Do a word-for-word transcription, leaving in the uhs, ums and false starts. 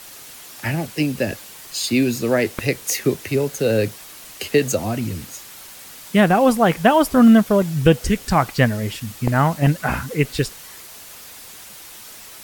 I don't think that she was the right pick to appeal to a kids' audience. Yeah, that was like that was thrown in there for like the TikTok generation, you know, and uh, it just